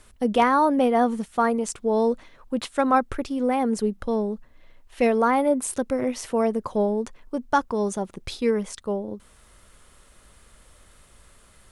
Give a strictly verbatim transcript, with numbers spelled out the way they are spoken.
A gown made of the finest wool, which from our pretty lambs we pull. Fair lined slippers for the cold, with buckles of the purest gold.